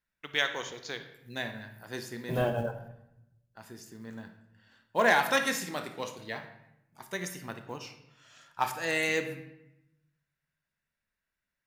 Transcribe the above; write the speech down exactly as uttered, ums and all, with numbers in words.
Ολυμπιακός, έτσι. Ναι, ναι, αυτή τη στιγμή ναι. ναι, ναι. Αυτή τη στιγμή, ναι. Ωραία, αυτά και στοιχηματικός, παιδιά. Αυτά και στοιχηματικός. Αυτά, ε...